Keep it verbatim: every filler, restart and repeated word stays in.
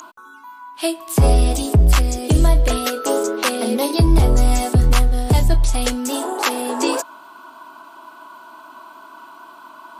Hey teddy, teddy, you my baby, baby. I know you never ever, never ever play me, play me.